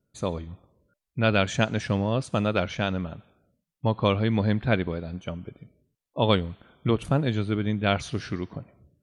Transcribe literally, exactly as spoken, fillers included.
آقایون، نه در شأن شماست و نه در شأن من. ما کارهای مهمتری باید انجام بدیم. آقایون، لطفاً اجازه بدین درس رو شروع کنیم.